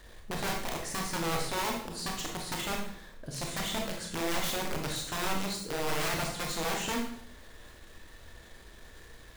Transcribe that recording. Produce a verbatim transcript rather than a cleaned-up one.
Without the excessive assault in such a position, a sufficient explanation of the strongest or lightest resolution